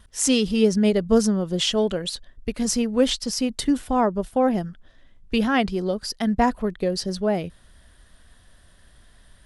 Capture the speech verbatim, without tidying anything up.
See, he has made a bosom of his shoulders, because he wished to see too far before him. Behind he looks, and backward goes his way.